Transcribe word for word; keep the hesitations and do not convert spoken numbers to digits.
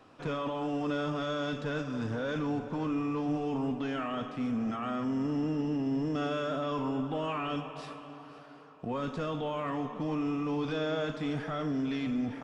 ترونها تذهل كل مرضعة عما أرضعت وتضع كل ذات حمل